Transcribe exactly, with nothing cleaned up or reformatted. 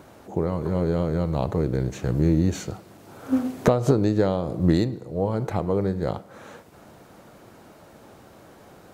苦要要要要拿多一点钱没有意思。嗯、但是你讲名，我很坦白跟你讲。